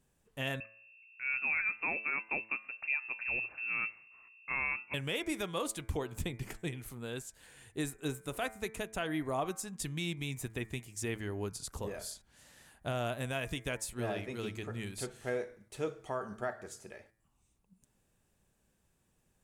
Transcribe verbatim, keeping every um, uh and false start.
And and maybe the most important thing to glean from this is, is the fact that they cut Tyree Robinson, to me, means that they think Xavier Woods is close. Yeah. Uh, and I think that's really, yeah, think really good pr- news. Took, took part in practice today.